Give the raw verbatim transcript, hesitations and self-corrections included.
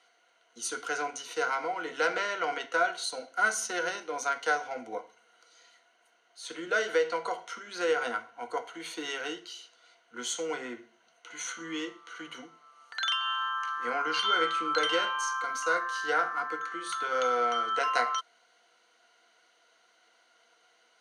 Il se présente différemment. Les lamelles en métal sont insérées dans un cadre en bois. Celui-là, il va être encore plus aérien, encore plus féerique. Le son est plus fluet, plus doux. Et on le joue avec une baguette comme ça qui a un peu plus d'attaque.